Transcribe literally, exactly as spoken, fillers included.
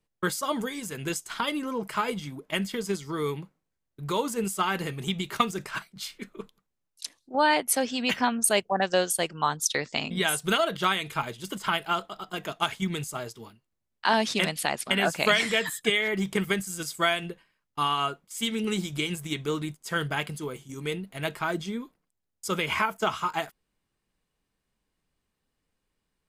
For some reason, this tiny little kaiju enters his room, goes inside him, and he becomes a kaiju. What? So he becomes like one of those like monster things? Yes, but not a giant kaiju, just a tiny, uh, uh, like a, a human-sized one. A human-sized one. And his okay. friend gets scared. He convinces his friend. Uh, seemingly, he gains the ability to turn back into a human and a kaiju. So they have to hide.